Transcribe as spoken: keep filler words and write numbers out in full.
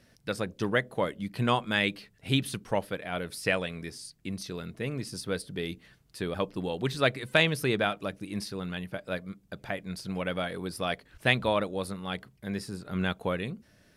That's like direct quote. You cannot make heaps of profit out of selling this insulin thing. This is supposed to be to help the world, which is like famously about like the insulin manufa- like patents and whatever. It was like, thank God it wasn't like, and this is, I'm now quoting,